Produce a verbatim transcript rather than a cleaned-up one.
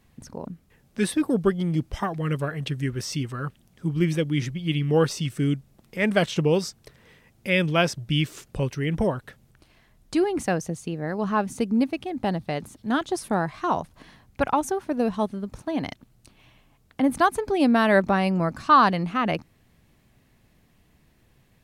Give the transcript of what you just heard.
It's cool. This week we're bringing you part one of our interview with Seaver, who believes that we should be eating more seafood and vegetables and less beef, poultry, and pork. Doing so, says Seaver, will have significant benefits, not just for our health, but also for the health of the planet. And it's not simply a matter of buying more cod and haddock.